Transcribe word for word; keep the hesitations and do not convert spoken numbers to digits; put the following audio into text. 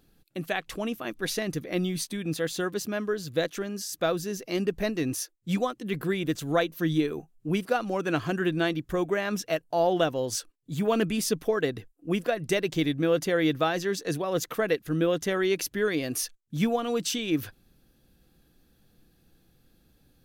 In fact, twenty-five percent of N U students are service members, veterans, spouses, and dependents. You want the degree that's right for you. We've got more than one hundred ninety programs at all levels. You want to be supported. We've got dedicated military advisors as well as credit for military experience. You want to achieve.